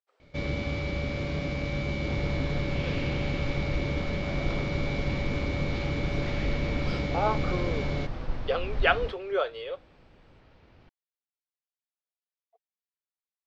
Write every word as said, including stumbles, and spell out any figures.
아, 그 양, 양 종류 아니에요?